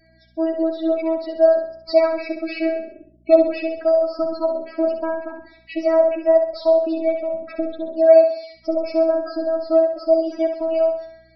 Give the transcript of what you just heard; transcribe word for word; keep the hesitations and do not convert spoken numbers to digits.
我也多次有觉得这样是不是并不是一个很好的处理办法，实际上我是在逃避那种冲突，因为怎么说呢，可能和和一些朋友